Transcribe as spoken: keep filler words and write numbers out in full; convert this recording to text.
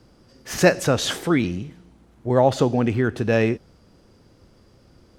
sets us free, we're also going to hear today